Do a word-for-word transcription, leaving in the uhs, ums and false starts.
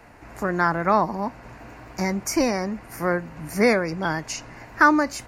for not at all, and ten for very much. How much